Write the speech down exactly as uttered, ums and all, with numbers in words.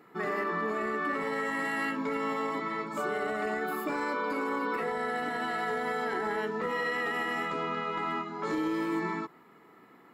Verbo eterno si è fatto carne.